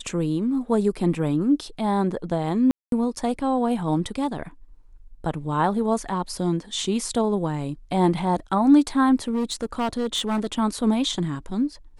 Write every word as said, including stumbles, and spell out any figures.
stream where you can drink, and then we'll take our way home together." But while he was absent, she stole away and had only time to reach the cottage when the transformation happened.